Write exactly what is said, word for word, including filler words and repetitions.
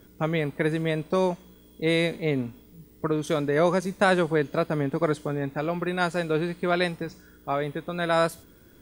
También crecimiento eh, en producción de hojas y tallo fue el tratamiento correspondiente a lombrinaza en dosis equivalentes a veinte toneladas